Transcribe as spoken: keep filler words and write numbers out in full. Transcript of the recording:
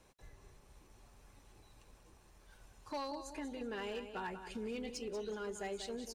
Calls can be made by community organisations